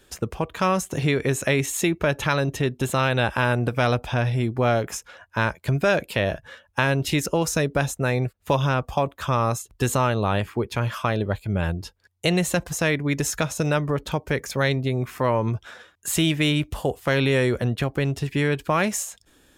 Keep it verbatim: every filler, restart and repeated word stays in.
to the podcast, who is a super talented designer and developer who works at ConvertKit. And she's also best known for her podcast, Design Life, which I highly recommend. In this episode, we discuss a number of topics ranging from C V, portfolio, and job interview advice.